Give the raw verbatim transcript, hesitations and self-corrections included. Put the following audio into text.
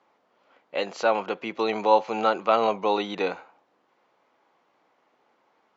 And some of the people involved were not vulnerable either.